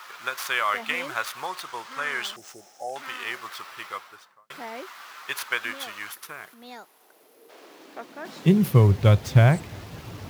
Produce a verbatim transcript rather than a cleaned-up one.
Let's say our okay. game has multiple players who should all be able to pick up this coin. Okay. It's better Milk. to use tag. Milk. Info.tag